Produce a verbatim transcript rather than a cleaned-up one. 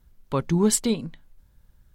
Borduresten